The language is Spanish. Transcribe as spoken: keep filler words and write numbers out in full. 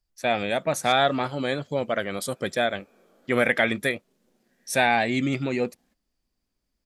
O sea, me iba a pasar más o menos como para que no sospecharan. Yo me recalenté. O sea, ahí mismo yo